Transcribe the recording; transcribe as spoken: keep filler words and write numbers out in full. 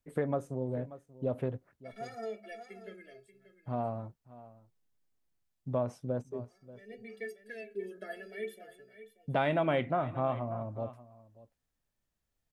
Famous हो गए, या फिर। हाँ हाँ, ब्लैकपिंक का भी डांस है। हाँ, बस वैसे। मैंने बीटीएस का एक वो डायनामाइट सुना सुना है। डायनामाइट ना, हाँ हाँ हाँ, बहुत